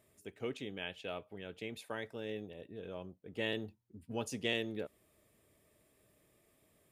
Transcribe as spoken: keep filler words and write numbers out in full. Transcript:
The coaching matchup, you know, James Franklin, um, again, once again,